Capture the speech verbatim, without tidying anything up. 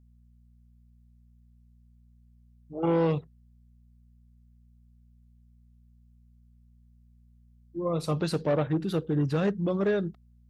Wah, wah, sampai separah itu sampai dijahit Bang Rian.